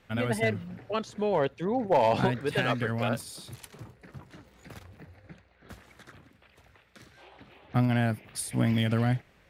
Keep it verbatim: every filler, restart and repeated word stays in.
And I was head once more through a wall I with an uppercut. Once. I'm gonna swing the other way.